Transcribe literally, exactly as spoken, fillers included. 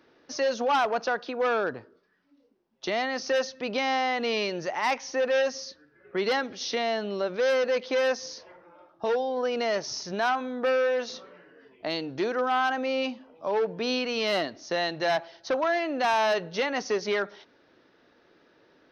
This is what? What's our key word? Genesis, beginnings. Exodus, redemption. Leviticus, holiness. Numbers, and Deuteronomy, obedience. And uh, so we're in uh, Genesis here.